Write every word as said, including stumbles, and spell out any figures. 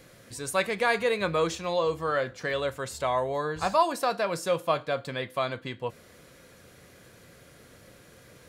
It's like a guy getting emotional over a trailer for Star Wars. I've always thought that was so fucked up to make fun of people.